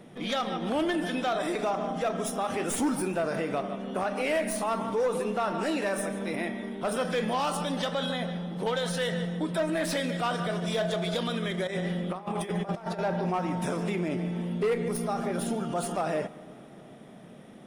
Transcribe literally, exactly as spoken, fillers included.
या मोमिन जिंदा रहेगा या गुस्ताखे रसूल जिंदा रहेगा। कहा एक साथ दो जिंदा नहीं रह सकते हैं। हजरत मुआज बिन जबल ने घोड़े से उतरने से इनकार कर दिया जब यमन में गए। कहा मुझे पता चला तुम्हारी धरती में एक गुस्ताखे रसूल बसता है,